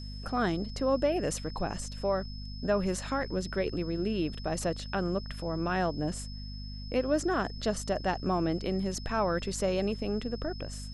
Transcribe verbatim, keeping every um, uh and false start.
inclined to obey this request, for, though his heart was greatly relieved by such unlooked-for mildness, it was not just at that moment in his power to say anything to the purpose.